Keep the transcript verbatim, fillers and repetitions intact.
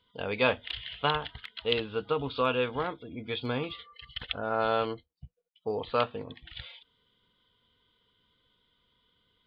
There we go. That is a double-sided ramp that you've just made um, for surfing on.